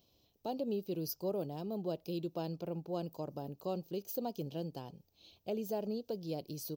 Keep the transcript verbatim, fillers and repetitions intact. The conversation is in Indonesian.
Pandemi virus corona membuat kehidupan perempuan korban konflik semakin rentan. Elizarni, pegiat isu